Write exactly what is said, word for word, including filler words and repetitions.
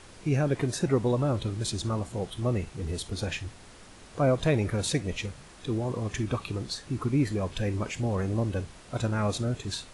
He had a considerable amount of Missus Malithorpe's money in his possession. By obtaining her signature to one or two documents he could easily obtain much more in London, at an hour's notice.